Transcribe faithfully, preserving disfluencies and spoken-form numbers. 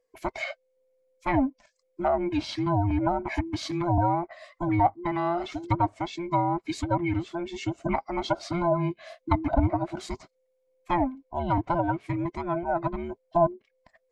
فتح فهمت. ما عنديش اللوي، ما بحبش اللوي، ولا انا شوف دابا فاش نبدا في صغير فهمتي شوف لا انا شخص اللوي بدي يكون معنا فرصة فهم والله طالما الفيلم تمام غادي نقعد